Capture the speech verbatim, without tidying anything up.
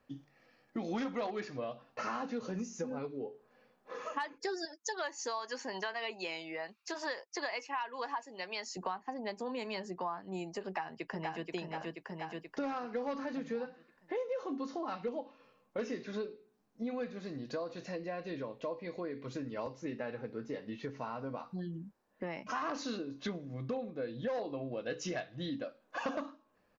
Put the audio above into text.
我也不知道为什么，他就很喜欢我。他就是这个时候，就是你知道那个演员，就是这个 H R， 如果他是你的面试官，他是你的终面面试官，你这个感觉肯定就定了，就就肯定就就对啊。然后他就觉得，哎，你很不错啊。然后，而且就是因为就是你知道去参加这种招聘会，不是你要自己带着很多简历去发，对吧？嗯，对。他是主动的要了我的简历的。